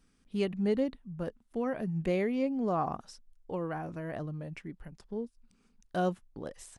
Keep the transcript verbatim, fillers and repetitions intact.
He admitted but for unvarying laws, or rather elementary principles, of bliss.